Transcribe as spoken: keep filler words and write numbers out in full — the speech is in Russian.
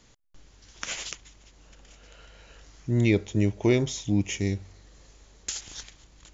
нет ни в коем случае